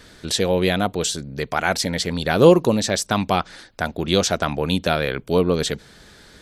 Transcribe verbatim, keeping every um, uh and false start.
el Segoviana, pues de pararse en ese mirador con esa estampa tan curiosa, tan bonita del pueblo, de ese